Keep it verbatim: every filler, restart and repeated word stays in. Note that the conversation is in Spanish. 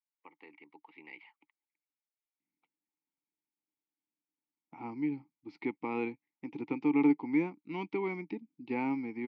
parte del tiempo cocina ella. Ah, mira, pues qué padre. Entre tanto hablar de comida, no te voy a mentir, ya me dio